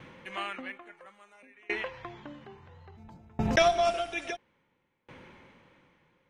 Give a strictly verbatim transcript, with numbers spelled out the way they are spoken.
Venkataramana Reddy